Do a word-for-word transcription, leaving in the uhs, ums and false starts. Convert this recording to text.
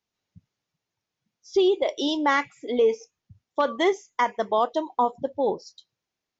See the Emacs list for this at the bottom of the post.